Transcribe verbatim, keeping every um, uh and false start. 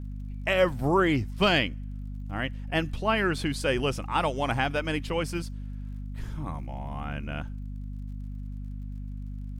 everything. All right? And players who say, listen, I don't want to have that many choices, come on.